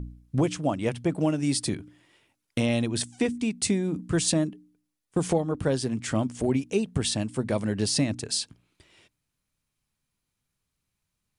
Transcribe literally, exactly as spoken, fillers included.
Which one? You have to pick one of these two. And it was fifty-two percent for former President Trump, forty-eight percent for Governor DeSantis.